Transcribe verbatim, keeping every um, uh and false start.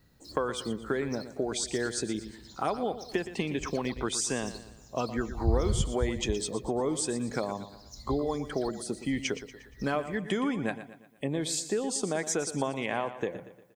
First, when you're creating that forced scarcity, I want fifteen to twenty percent of your gross wages or gross income going towards the future. Now, if you're doing that and there's still some excess money out there,